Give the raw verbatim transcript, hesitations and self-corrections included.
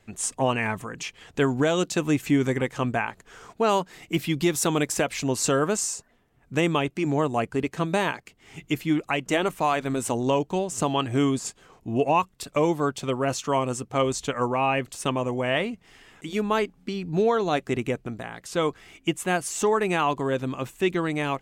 on average. There are relatively few that are going to come back. Well, if you give someone exceptional service, they might be more likely to come back. If you identify them as a local, someone who's walked over to the restaurant as opposed to arrived some other way, you might be more likely to get them back. So it's that sorting algorithm of figuring out